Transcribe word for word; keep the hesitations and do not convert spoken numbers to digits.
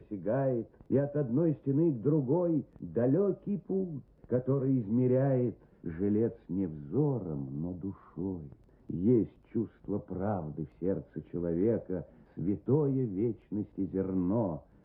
сигает, и от одной стены к другой далекий путь, который измеряет жилец не взором, но душой. Есть чувство правды в сердце человека, святое вечности зерно,